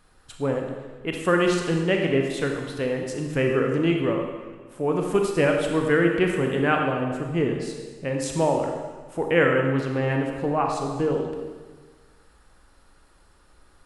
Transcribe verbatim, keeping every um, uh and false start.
when it furnished a negative circumstance in favor of the Negro, for the footsteps were very different in outline from his, and smaller, for Aaron was a man of colossal build.